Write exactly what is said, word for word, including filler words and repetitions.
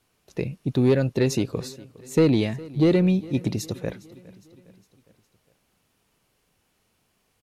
y tuvieron tres hijos: Celia, Jeremy y Christopher.